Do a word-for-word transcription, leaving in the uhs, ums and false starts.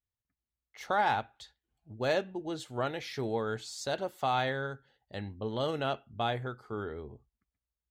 Trapped, Webb was run ashore, set afire, and blown up by her crew.